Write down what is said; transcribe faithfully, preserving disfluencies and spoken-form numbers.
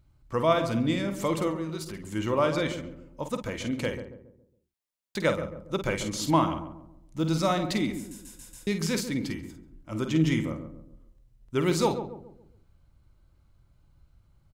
provides a near photorealistic visualization of the patient case. Together, the patient's smile, the designed teeth, the existing teeth, and the gingiva. The result